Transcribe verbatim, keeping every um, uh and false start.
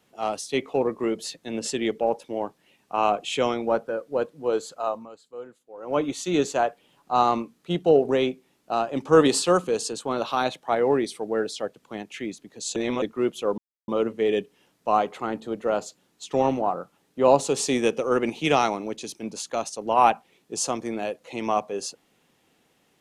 uh, stakeholder groups in the city of Baltimore, uh, showing what the what was uh, most voted for. And what you see is that um, people rate uh, impervious surface as one of the highest priorities for where to start to plant trees, because some of the groups are motivated by trying to address stormwater. You also see that the urban heat island, which has been discussed a lot, is something that came up as